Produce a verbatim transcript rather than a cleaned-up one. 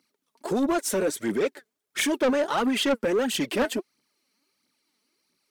ખૂબ જ સરસ વિવેક. શું તમે આ વિશે પહેલા શીખ્યા છો?